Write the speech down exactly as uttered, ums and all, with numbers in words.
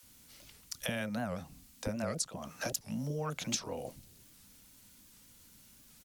And now, then now it's gone. That's more control.